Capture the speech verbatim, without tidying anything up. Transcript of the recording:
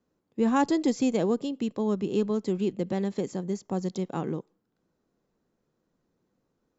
we are heartened to see that working people will be able to reap the benefits of this positive outlook